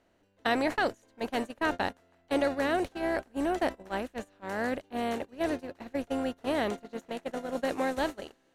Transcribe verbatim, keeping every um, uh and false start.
I'm your host, Mackenzie Kappa, and around here, we know that life is hard, and we gotta do everything we can to just make it a little bit more lovely.